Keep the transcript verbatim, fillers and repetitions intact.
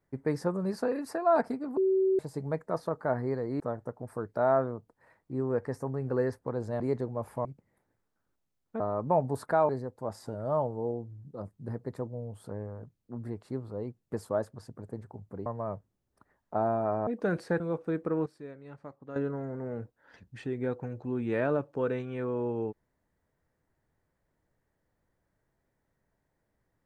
E pensando nisso aí, sei lá, que que eu vou... assim, como é que tá a sua carreira aí? Tá, tá confortável? E o- a questão do inglês, por exemplo, de alguma forma. Ah, bom, buscar áreas de atuação ou ah, de repente alguns eh, objetivos aí pessoais que você pretende cumprir. De forma a- Então, de certo, eu falei pra você, a minha faculdade eu não, não cheguei a concluir ela, porém eu